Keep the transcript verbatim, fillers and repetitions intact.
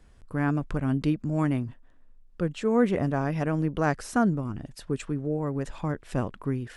Grandma put on deep mourning, but Georgia and I had only black sunbonnets, which we wore with heartfelt grief.